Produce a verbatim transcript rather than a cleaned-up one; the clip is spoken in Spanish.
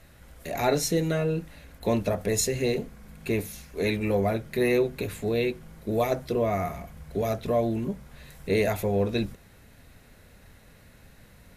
Arsenal contra P S G, que el global creo que fue cuatro a uno eh, a favor del